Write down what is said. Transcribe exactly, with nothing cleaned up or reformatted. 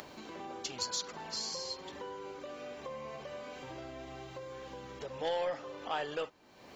Jesus Christ. The more I look